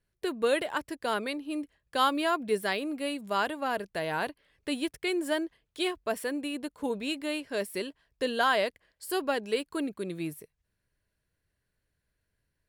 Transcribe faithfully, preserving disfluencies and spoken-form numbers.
تہٕ بٔڑۍ اَتھٕ کامٮ۪ن ہٕنٛدۍ کامیاب ڈیزائن گٔیۍ وارٕ وارٕ تیار تہٕ یِتھ کٔنۍ زَن کینٛہہ پسندیدٕ خوٗبیہِ گٔیۍ حٲصِل تہٕ لایَق سۄ بدلے کُنہِ کُنہِ وِزِ۔